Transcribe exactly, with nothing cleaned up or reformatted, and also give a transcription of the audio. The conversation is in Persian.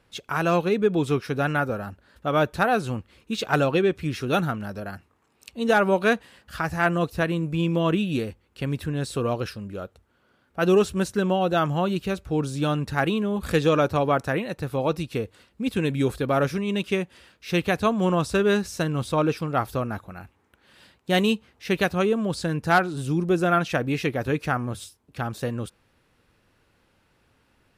هیچ علاقه‌ای به بزرگ شدن ندارن و بدتر از اون هیچ علاقه به پیر شدن هم ندارن. این در واقع خطرناکترین بیماریه که میتونه سراغشون بیاد و درست مثل ما آدم‌ها یکی از پرزیانترین و خجالت آورترین اتفاقاتی که میتونه بیفته براشون اینه که شرکت‌ها مناسب سن و سالشون رفتار نکنن. یعنی شرکت‌های مسن‌تر زور بزنن شبیه شرکت‌های کم, کم سن و